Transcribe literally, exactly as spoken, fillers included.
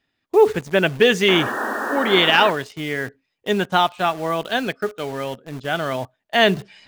Whew, it's been a busy forty-eight hours here in the Top Shot world and the crypto world in general. And